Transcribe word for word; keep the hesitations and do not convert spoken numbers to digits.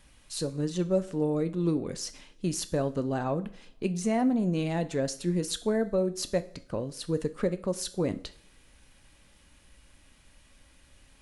Sir Elizabeth Lloyd Lewis, he spelled aloud, examining the address through his square-bowed spectacles with a critical squint.